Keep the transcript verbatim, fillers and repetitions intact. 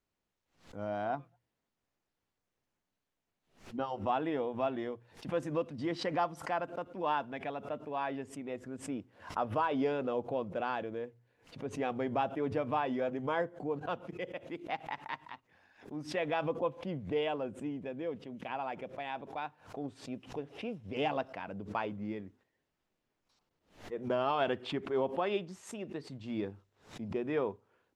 É. Não, valeu, valeu. Tipo assim, no outro dia chegava os caras tatuados, naquela tatuagem assim, né? Tipo assim, Havaiana ao contrário, né? Tipo assim, a mãe bateu de Havaiana e marcou na pele. Uns chegava com a fivela, assim, entendeu? Tinha um cara lá que apanhava com, a, com o cinto, com a fivela, cara, do pai dele. Não, era tipo, eu apanhei de cinto esse dia, entendeu?